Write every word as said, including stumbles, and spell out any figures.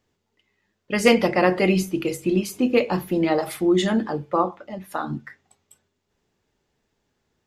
Presenta caratteristiche stilistiche affini alla fusion, al pop e al funk.